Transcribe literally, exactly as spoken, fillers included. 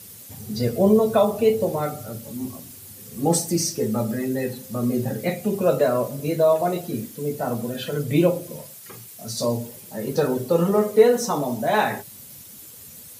যে অন্য কাউকে তোমার মস্তিষ্কের বা ব্রেনের বা মেধার এক টুকরা দেওয়া দিয়ে দেওয়া মানে কি তুমি তার উপরে আসলে বিরক্ত। সো এটার উত্তর হলো টেল সাম অফ দ্যাট।